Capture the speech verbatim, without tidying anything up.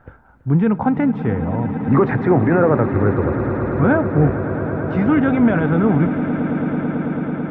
문제는 콘텐츠예요. 이거 자체가 우리나라가 다 개발했던 것 같아요. 왜? 뭐 기술적인 면에서는 우리